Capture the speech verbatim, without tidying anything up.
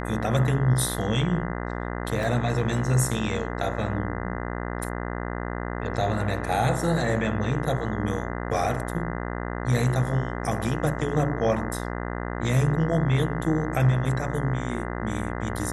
eu tava tendo um sonho que era mais ou menos assim, eu tava num, eu tava na minha casa, aí a minha mãe tava no meu quarto, e aí tava um- alguém bateu na porta. E aí, em algum momento, a minha mãe tava me, me, me